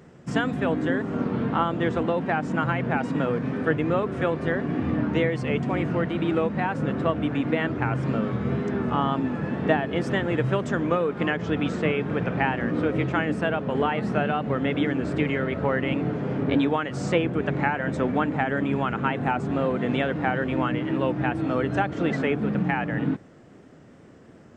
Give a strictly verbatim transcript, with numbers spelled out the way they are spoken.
Some filter, um, there's a low pass and a high pass mode. For the Moog filter, there's a twenty-four D B low pass and a twelve D B band pass mode. Um, that incidentally, the filter mode can actually be saved with the pattern. So if you're trying to set up a live setup, or maybe you're in the studio recording and you want it saved with the pattern, so one pattern you want a high pass mode and the other pattern you want it in low pass mode, it's actually saved with the pattern.